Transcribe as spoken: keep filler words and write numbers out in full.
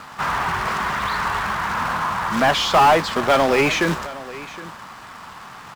Mesh sides for ventilation.